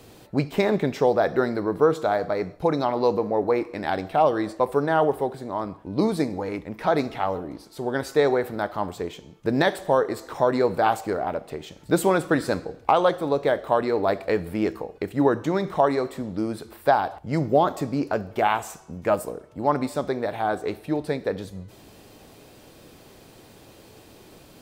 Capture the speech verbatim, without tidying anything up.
We can control that during the reverse diet by putting on a little bit more weight and adding calories, but for now we're focusing on losing weight and cutting calories. So we're gonna stay away from that conversation. The next part is cardiovascular adaptation. This one is pretty simple. I like to look at cardio like a vehicle. If you are doing cardio to lose fat, you want to be a gas guzzler. You wanna be something that has a fuel tank that just